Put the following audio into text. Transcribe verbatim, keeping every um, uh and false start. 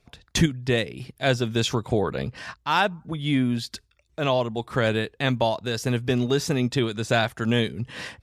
today as of this recording. I used an Audible credit and bought this and have been listening to it this afternoon.